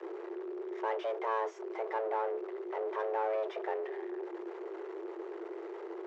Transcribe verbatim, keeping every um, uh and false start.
Fajitas, tekkadon, and tandoori chicken.